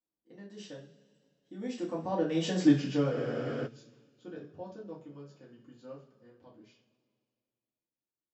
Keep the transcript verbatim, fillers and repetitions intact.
In addition, he wished to compile the nation's literature so that important documents can be preserved and published.